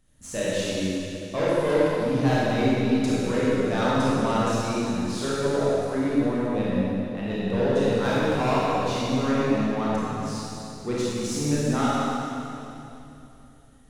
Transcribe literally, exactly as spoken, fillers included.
said she. O folk, ye have made me to break the bounds of modesty in the circle of free-born women, and indulge in idle talk of chambering and wantonness, which beseemeth not